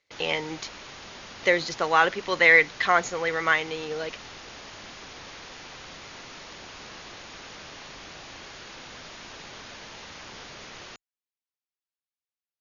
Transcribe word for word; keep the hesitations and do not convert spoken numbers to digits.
and there's just a lot of people there constantly reminding you, like,